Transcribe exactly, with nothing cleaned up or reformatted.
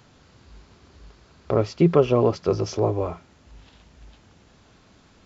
Прости, пожалуйста, за слова.